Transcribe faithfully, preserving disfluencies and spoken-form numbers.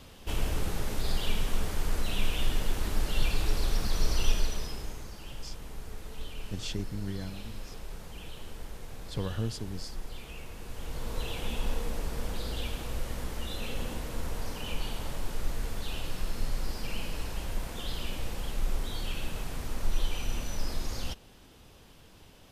And shaping realities. So rehearsal was